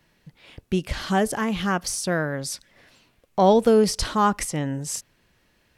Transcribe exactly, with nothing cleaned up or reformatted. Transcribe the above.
Because I have C I R S, all those toxins